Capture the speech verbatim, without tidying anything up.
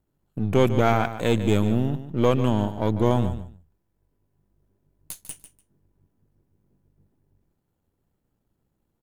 dọ́gba ẹgbẹ̀rún lọ́nà ọgọ́rùn-ún.